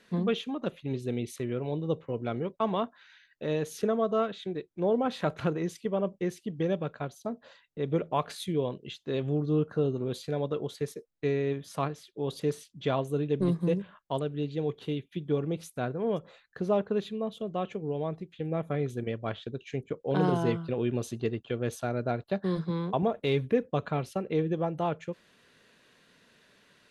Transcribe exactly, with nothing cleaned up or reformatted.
Hı. başıma da film izlemeyi seviyorum. Onda da problem yok ama e, sinemada şimdi normal şartlarda eski bana eski bene bakarsan e, böyle aksiyon işte vurduğu kırılır böyle sinemada o ses e, sah- o ses cihazlarıyla Hı birlikte hı. alabileceğim o keyfi görmek isterdim ama kız arkadaşımdan sonra daha çok romantik filmler falan izlemeye başladık. Çünkü onun da zevkine Aa. uyması gerekiyor vesaire derken. Hı hı. Ama evde bakarsan evde ben daha çok